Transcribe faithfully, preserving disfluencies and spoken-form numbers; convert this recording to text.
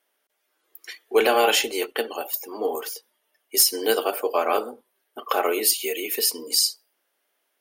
Walaɣ Racid yeqqim ɣef tmurt, yessemnad ɣef uɣrab, aqerruy-is gar yifassen-is.